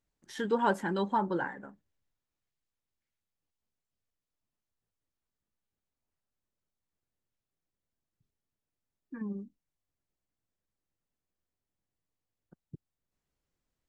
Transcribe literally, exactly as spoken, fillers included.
是多少钱都换不来的。嗯